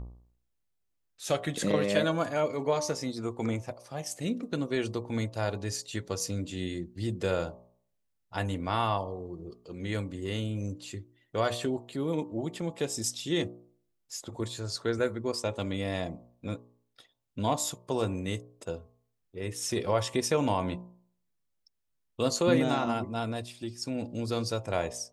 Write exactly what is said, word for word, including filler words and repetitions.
Só que o Discovery Channel, é É, uma- eu, eu gosto assim de documentário. Faz tempo que eu não vejo documentário desse tipo assim de vida animal, meio ambiente. Eu acho que o, o último que assisti, se tu curte essas coisas, deve gostar também, é N- Nosso Planeta. Esse, eu acho que esse é o nome. Lançou aí na, não, na Netflix um- uns anos atrás.